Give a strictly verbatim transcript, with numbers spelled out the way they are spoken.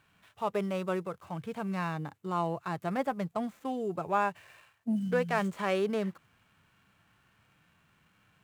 พอเป็นในบริบทของที่ทำงานอ่ะเราอาจจะไม่จำเป็นต้องสู้แบบว่าด้วยการใช้เนม